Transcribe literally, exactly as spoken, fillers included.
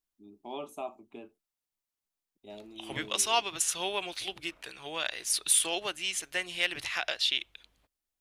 الحوار صعب بجد هو بيبقى يعني. صعب بس هو مطلوب جدا، هو الص- الصعوبة دي صدقني هي اللي بتحقق شيء.